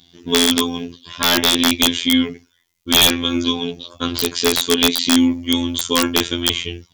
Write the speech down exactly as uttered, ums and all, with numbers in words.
Muldoon had a legal feud where Muldoon unsuccessfully sued Jones for defamation.